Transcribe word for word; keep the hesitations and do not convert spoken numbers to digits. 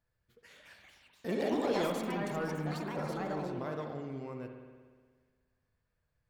Anybody else getting tired of music festivals? Am I the only one that